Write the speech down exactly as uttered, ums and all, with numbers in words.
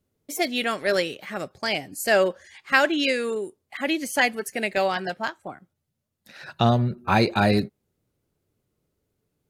You said you don't really have a plan. So how do you how do you decide what's going to go on the platform? Um, I, I